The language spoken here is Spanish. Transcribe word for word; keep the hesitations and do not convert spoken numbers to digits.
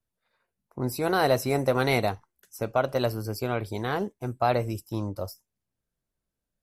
Funciona de la siguiente manera: se parte la sucesión original en pares distintos.